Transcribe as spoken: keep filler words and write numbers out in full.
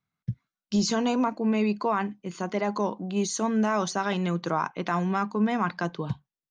Gizon-emakume bikoan, esaterako, gizon da osagai neutroa eta emakume markatua.